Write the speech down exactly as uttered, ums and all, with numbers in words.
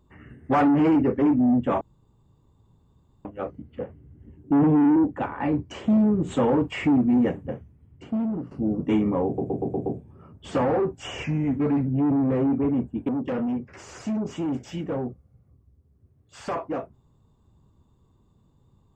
วันนี้就俾五臟有秩序，了解天所處嘅人啊，天父地母所處嗰啲原理俾你自己，咁就你先至知道深入。